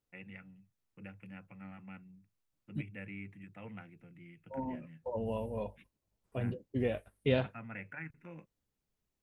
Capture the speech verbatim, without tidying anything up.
lain yang udah punya pengalaman lebih dari tujuh tahun lah gitu di pekerjaannya. Oh, wow, wow, wow. Panjang nah, juga ya. Kata mereka itu